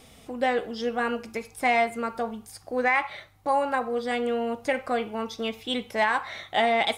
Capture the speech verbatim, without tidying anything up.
Pudel używam, gdy chcę zmatowić skórę po nałożeniu tylko i wyłącznie filtra